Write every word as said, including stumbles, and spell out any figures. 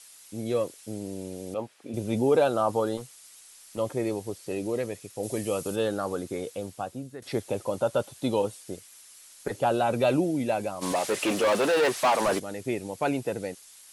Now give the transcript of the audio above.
io mh, non- il rigore al Napoli non credevo fosse rigore perché comunque il giocatore del Napoli che enfatizza e cerca il contatto a tutti i costi, perché allarga lui la gamba, perché il giocatore del Parma rimane fermo, fa l'intervento.